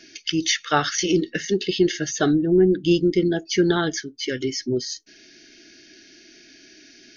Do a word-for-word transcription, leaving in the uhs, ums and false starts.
Mitglied sprach sie in öffentlichen Versammlungen gegen den Nationalsozialismus.